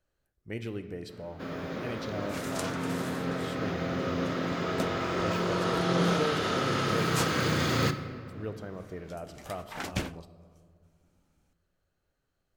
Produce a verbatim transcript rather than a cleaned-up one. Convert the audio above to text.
Major League Baseball, N H L, real-time updated odds and props.